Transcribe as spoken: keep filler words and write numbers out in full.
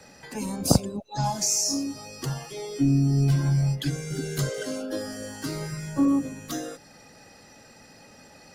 And to us,